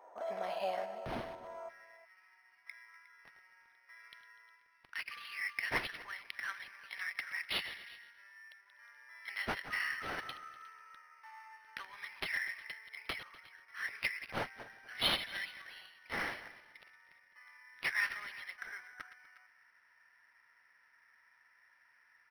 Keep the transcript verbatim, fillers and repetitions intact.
on my hand. I could hear a gust of wind coming in our direction, and as it passed, the woman turned into hundreds of shimmering leaves, traveling in a group.